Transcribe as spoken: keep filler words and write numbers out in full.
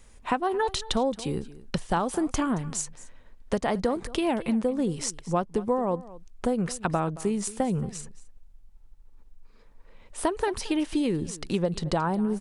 Have I not told you a thousand times that I don't care in the least what the world thinks about these things? Sometimes he refused even to dine with